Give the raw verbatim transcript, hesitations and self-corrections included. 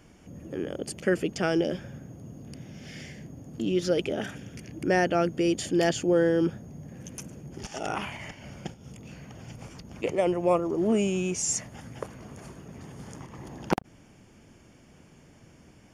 And now it's perfect time to use like a Mad Dog Baits finesse worm. Uh, get an underwater release.